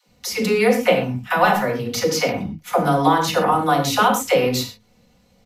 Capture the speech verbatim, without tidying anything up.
to do your thing, however you cha-ching. From the Launch Your Online Shop stage,